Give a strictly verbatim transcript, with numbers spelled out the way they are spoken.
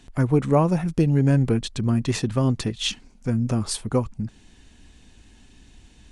I would rather have been remembered to my disadvantage than thus forgotten.